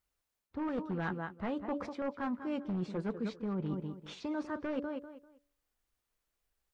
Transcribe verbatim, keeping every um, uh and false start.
当駅は大国長管区駅に所属しており、岸の里駅